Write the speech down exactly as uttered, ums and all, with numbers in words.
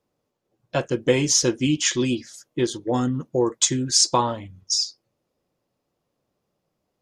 At the base of each leaf is one or two spines.